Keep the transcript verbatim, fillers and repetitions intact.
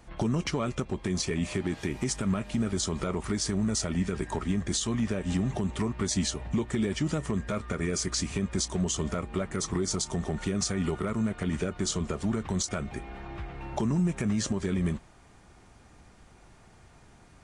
Con ocho alta potencia I G B T, esta máquina de soldar ofrece una salida de corriente sólida y un control preciso, lo que le ayuda a afrontar tareas exigentes como soldar placas gruesas con confianza y lograr una calidad de soldadura constante. Con un mecanismo de alimentación